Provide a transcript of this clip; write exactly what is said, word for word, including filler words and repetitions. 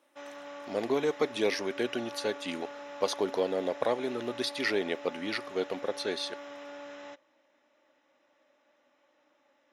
Монголия поддерживает эту инициативу, поскольку она направлена на достижение подвижек в этом процессе.